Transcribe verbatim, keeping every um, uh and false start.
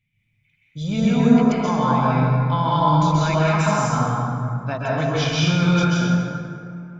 You and I armed my castle, that which moved